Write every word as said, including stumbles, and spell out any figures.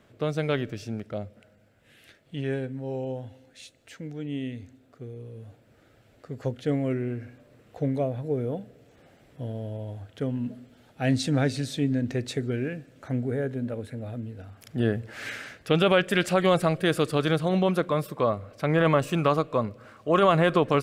어떤 생각이 드십니까? 예, 뭐 충분히 그, 그 걱정을 공감하고요. 어, 좀 안심하실 수 있는 대책을 강구해야 된다고 생각합니다. 예, 전자발찌를 착용한 상태에서 저지른 성범죄 건수가 작년에만 오십오 건, 올해만 해도 벌써